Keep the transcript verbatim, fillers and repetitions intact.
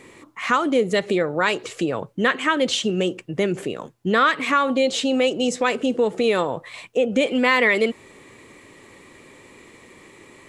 How did Zephyr Wright feel? Not how did she make them feel? Not how did she make these white people feel? It didn't matter. And then